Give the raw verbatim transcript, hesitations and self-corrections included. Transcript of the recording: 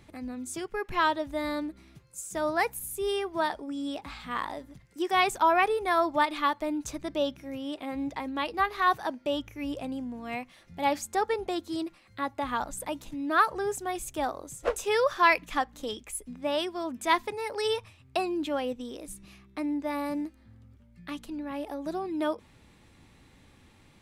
and I'm super proud of them. So let's see what we have. You guys already know what happened to the bakery, and I might not have a bakery anymore, but I've still been baking at the house. I cannot lose my skills. Two heart cupcakes. They will definitely enjoy these. And then I can write a little note.